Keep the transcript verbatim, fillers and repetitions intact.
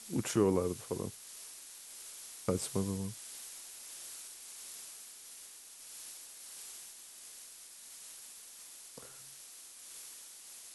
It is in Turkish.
Uçuyorlardı falan. Saçma zaman.